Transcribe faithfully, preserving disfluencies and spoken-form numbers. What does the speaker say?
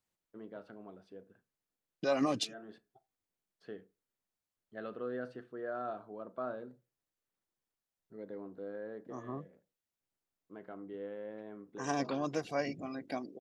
en mi casa como a las siete. De la Y noche. ya no hice. Sí. Y al otro día sí fui a jugar pádel, lo que te conté Ajá. que me cambié en pleno Ajá, ¿cómo te fue ahí con el cambio?